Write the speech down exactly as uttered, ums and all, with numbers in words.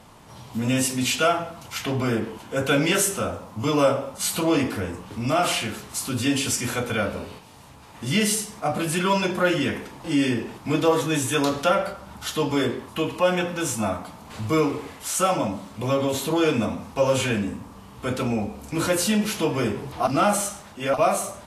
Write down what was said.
У меня есть мечта, чтобы это место было стройкой наших студенческих отрядов. Есть определенный проект, и мы должны сделать так, чтобы тот памятный знак был в самом благоустроенном положении. Поэтому мы хотим, чтобы о нас и о вас